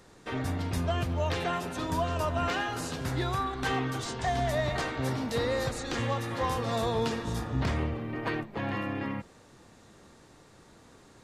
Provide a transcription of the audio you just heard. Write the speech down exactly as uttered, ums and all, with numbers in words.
That will come to all of us. You'll not stay, and this is what follows.